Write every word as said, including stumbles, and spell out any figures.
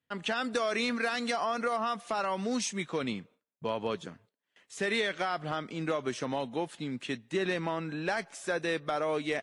کم کم داریم رنگ آن را هم فراموش می‌کنیم. بابا جان، سری قبل هم این را به شما گفتیم که دلمان لک زده برای